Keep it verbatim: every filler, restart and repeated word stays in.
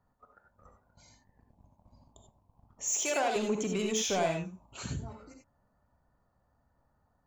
С хера ли мы тебе мешаем?